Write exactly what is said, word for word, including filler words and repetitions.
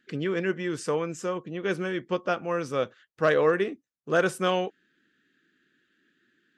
can you interview so-and-so? Can you guys maybe put that more as a priority? Let us know.